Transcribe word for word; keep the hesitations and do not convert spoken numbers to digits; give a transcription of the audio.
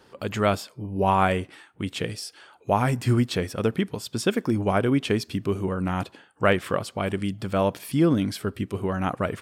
address why we chase. Why do we chase other people? Specifically, why do we chase people who are not right for us? Why do we develop feelings for people who are not right